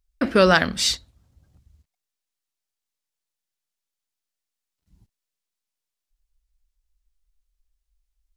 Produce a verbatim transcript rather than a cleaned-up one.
yapıyorlarmış.